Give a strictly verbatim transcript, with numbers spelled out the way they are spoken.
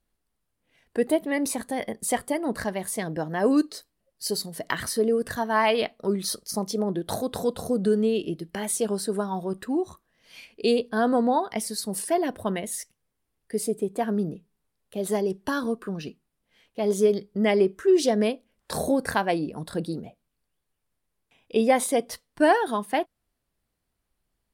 Peut-être même certaines, certaines ont traversé un burn-out, se sont fait harceler au travail, ont eu le sentiment de trop trop trop donner et de pas assez recevoir en retour. Et à un moment, elles se sont fait la promesse que c'était terminé, qu'elles n'allaient pas replonger, qu'elles n'allaient plus jamais trop travailler, entre guillemets. Et il y a cette peur, en fait,